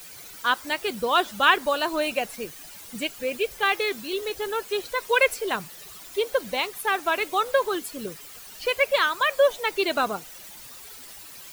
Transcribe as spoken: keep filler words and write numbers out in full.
আপনাকে দশ বার বলা হয়ে গেছে যে ক্রেডিট কার্ডের বিল মেটানোর চেষ্টা করেছিলাম, কিন্তু ব্যাংক সার্ভারে গন্ডগোল ছিল। সেটা কি আমার দোষ নাকি রে বাবা?